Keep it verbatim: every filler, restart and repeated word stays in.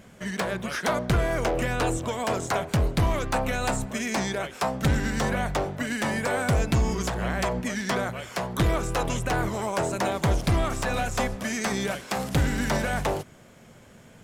Pira do chapéu que elas gostam, conta que elas pira. Pira, pira nos caipira. Gosta dos da roça, na voz grossa ela se pia. Pira.